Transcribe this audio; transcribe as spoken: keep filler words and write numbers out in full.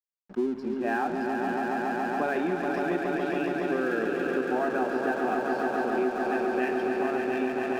boots and calves, but I use my Smith machine for, for barbell step-ups, so I use my bench in front of me.